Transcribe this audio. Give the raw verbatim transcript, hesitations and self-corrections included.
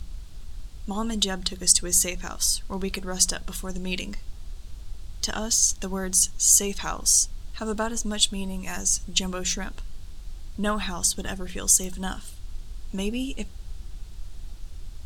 Mom and Jeb took us to his safe house, where we could rest up before the meeting. To us, the words safe house have about as much meaning as jumbo shrimp. No house would ever feel safe enough. Maybe if